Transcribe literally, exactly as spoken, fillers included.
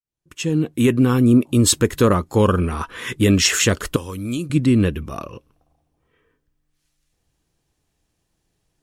Občen jednáním inspektora Korna, jenž však toho nikdy nedbal.